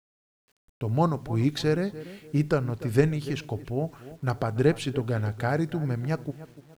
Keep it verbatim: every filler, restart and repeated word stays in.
Το μόνο που ήξερε ήταν ότι δεν είχε σκοπό να παντρέψει τον κανακάρι του με μια κουκ...